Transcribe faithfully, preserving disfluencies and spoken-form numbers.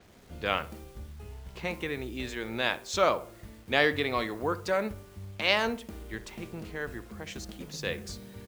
Done. Can't get any easier than that. So, now you're getting all your work done, and you're taking care of your precious keepsakes.